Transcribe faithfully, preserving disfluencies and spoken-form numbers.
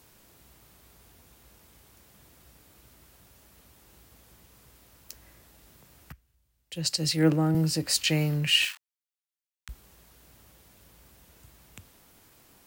Just as your lungs exchange